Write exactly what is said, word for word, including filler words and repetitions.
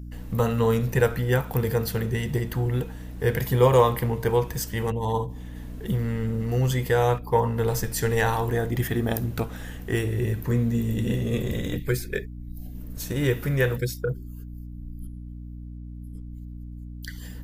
vanno in terapia con le canzoni dei, dei Tool, eh, perché loro anche molte volte scrivono in musica con la sezione aurea di riferimento e quindi poi, eh, sì, e quindi hanno questa